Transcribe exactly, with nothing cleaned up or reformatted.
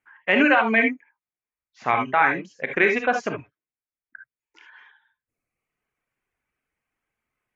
Environment, sometimes a crazy customer.